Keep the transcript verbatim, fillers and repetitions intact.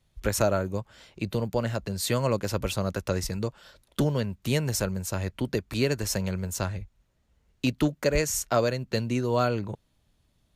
expresar algo y tú no pones atención a lo que esa persona te está diciendo, tú no entiendes el mensaje, tú te pierdes en el mensaje y tú crees haber entendido algo